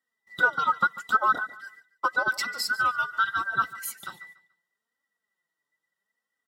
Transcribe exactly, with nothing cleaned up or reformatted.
aprovechando su gran necesidad.